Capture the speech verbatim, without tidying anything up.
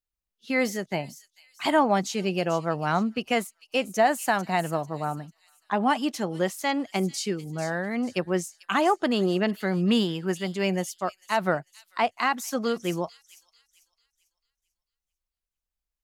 Here's the thing. I don't want you to get overwhelmed because it does sound kind of overwhelming. I want you to listen and to learn. It was eye-opening even for me, who's been doing this forever. I absolutely will